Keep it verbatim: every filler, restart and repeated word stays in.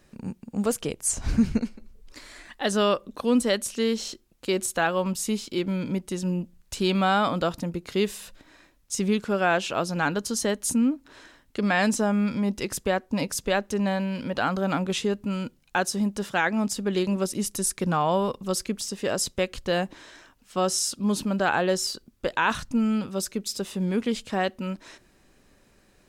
um was geht's? Also grundsätzlich geht es darum, sich eben mit diesem Thema und auch dem Begriff Zivilcourage auseinanderzusetzen, gemeinsam mit Experten, Expertinnen, mit anderen Engagierten auch zu hinterfragen und zu überlegen, was ist das genau, was gibt es da für Aspekte, was muss man da alles beachten, was gibt es da für Möglichkeiten.